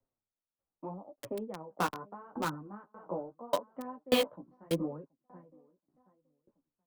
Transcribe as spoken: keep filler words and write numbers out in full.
我屋企有爸爸媽媽、哥哥、家姐同細妹